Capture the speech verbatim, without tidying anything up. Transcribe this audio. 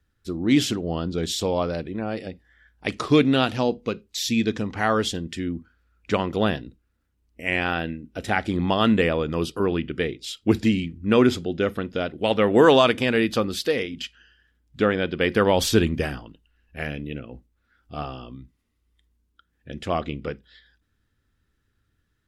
The recent ones, I saw that, you know, I, I, I could not help but see the comparison to John Glenn and attacking Mondale in those early debates, with the noticeable difference that while there were a lot of candidates on the stage during that debate, they were all sitting down and, you know, um, and talking. But